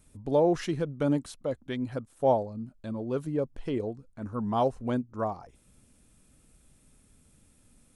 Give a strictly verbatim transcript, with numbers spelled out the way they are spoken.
The blow she had been expecting had fallen, and Olivia paled and her mouth went dry.